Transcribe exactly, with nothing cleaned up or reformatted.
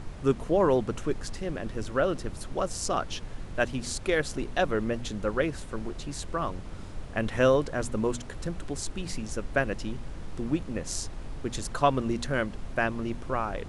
The quarrel betwixt him and his relatives was such that he scarcely ever mentioned the race from which he sprung, and held as the most contemptible species of vanity the weakness which is commonly termed family pride.